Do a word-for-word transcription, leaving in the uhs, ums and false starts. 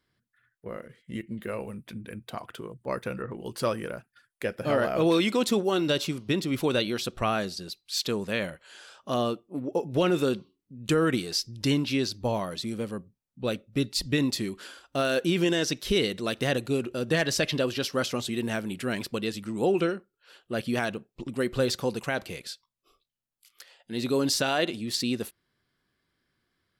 where you can go and, and, and talk to a bartender who will tell you to get the hell All right. out. Oh, well, you go to one that you've been to before that you're surprised is still there. Uh, w- one of the dirtiest, dingiest bars you've ever like been to, uh, even as a kid. Like they had a good, uh, they had a section that was just restaurants, so you didn't have any drinks. But as you grew older, like you had a great place called the Crab Cakes. And as you go inside, you see the